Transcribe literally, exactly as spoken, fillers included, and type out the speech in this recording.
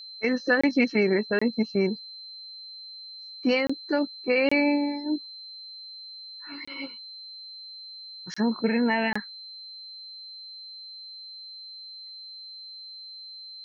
Está difícil, está difícil. Siento que no se me ocurre nada.